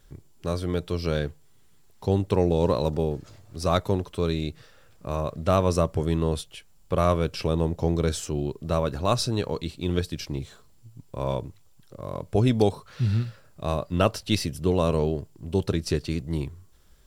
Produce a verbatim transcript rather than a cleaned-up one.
nazvime to, že kontrolór alebo zákon, ktorý dáva za povinnosť práve členom kongresu dávať hlásenie o ich investičných a, a, pohyboch mm-hmm. a, nad tisíc dolárov do tridsať dní.